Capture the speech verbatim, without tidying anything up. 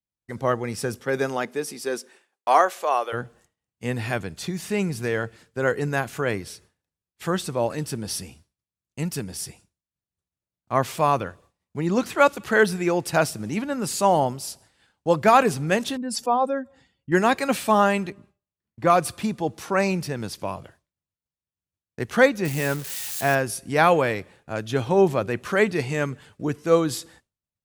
Second part, when he says, pray then like this, he says, our Father in heaven. Two things there that are in that phrase. First of all, intimacy. Intimacy. Our Father. When you look throughout the prayers of the Old Testament, even in the Psalms, while God has mentioned his Father, you're not going to find God's people praying to him as Father. They prayed to him as Yahweh, uh, Jehovah. They prayed to him with those